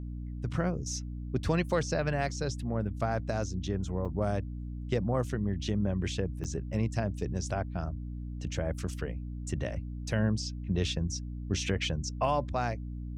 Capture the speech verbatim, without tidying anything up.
The pros. With twenty-four seven access to more than five thousand gyms worldwide, get more from your gym membership. Visit anytime fitness dot com to try it for free today. Terms, conditions, restrictions all apply.